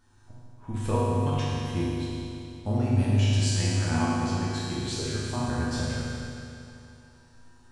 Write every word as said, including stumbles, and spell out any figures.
who felt much confused, only managed to stammer out as an excuse that her father had sent her.